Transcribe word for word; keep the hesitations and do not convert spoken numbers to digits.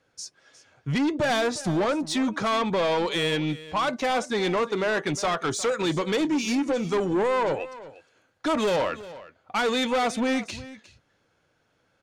The best one two combo in podcasting in North American soccer, certainly, but maybe even the world. Good Lord. I leave last week.